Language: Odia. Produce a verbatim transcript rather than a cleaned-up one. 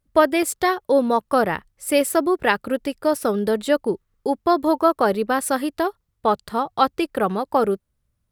ପଦେଷ୍ଟା ଓ ମକରା ସେସବୁ ପ୍ରାକୃତିକ ସୌନ୍ଦର୍ଯ୍ୟକୁ ଉପଭୋଗ କରିବା ସହିତ ପଥ ଅତିକ୍ରମ କରୁ ।